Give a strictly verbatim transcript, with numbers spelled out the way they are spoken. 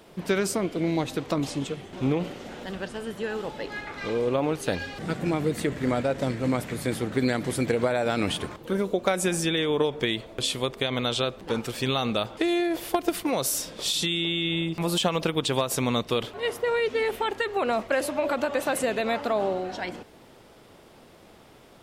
Interesant, nu mă așteptam, sincer. Nu? Aniversează Ziua Europei. La mulți ani. Acum văd eu prima dată, am rămas puțin surprins, mi-am pus întrebarea, dar nu știu. Cred că cu ocazia Zilei Europei și văd că e amenajat pentru Finlanda. E foarte frumos și am văzut și anul trecut ceva asemănător. Este o idee foarte bună. Presupun că toate stațiile de metrou